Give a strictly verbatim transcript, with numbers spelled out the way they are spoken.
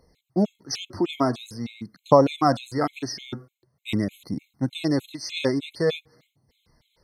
اون پول مجازی، کالا مجازی هم شد ان اف تی. ان اف تی چیه؟ این که